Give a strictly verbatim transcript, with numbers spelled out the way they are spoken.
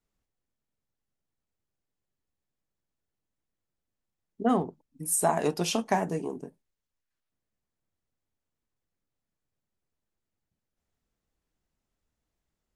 Não, bizarro. Eu tô chocada ainda.